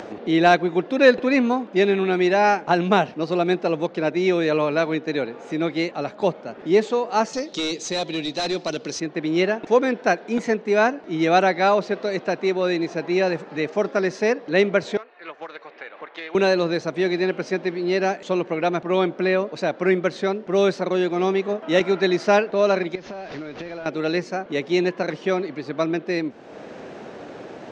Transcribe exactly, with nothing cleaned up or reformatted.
Y la acuicultura y el turismo tienen una mirada al mar, no solamente a los bosques nativos y a los lagos interiores, sino que a las costas. Y eso hace que sea prioritario para el presidente Piñera fomentar, incentivar y llevar a cabo, ¿cierto?, este tipo de iniciativas de, de fortalecer la inversión en los bordes costeros. Porque uno de los desafíos que tiene el presidente Piñera son los programas pro empleo, o sea, pro inversión, pro desarrollo económico, y hay que utilizar toda la riqueza que nos entrega la naturaleza, y aquí en esta región y principalmente en